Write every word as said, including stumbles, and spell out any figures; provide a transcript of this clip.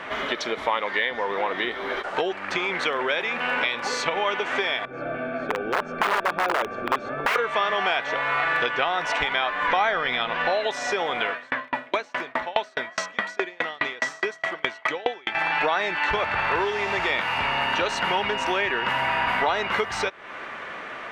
get to the final game where we want to be. Both teams are ready, and so are the fans. So let's go to the highlights for this quarterfinal matchup. The Dons came out firing on all cylinders. Weston Paulson skips it in on the assist from his goalie, Brian Cook, early in the game. Just moments later, Brian Cook set